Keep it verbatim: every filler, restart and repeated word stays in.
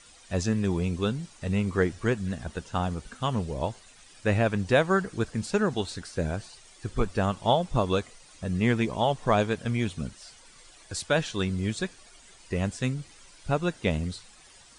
as in New England and in Great Britain at the time of the Commonwealth, they have endeavored with considerable success to put down all public and nearly all private amusements, especially music, dancing, public games,